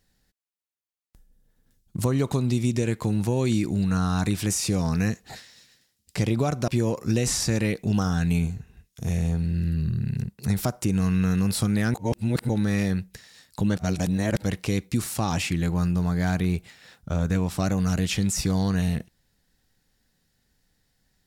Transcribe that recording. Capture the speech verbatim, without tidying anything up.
Voglio condividere con voi una riflessione che riguarda più l'essere umani. Ehm, infatti non, non so neanche come, come parlarne, perché è più facile quando magari eh, devo fare una recensione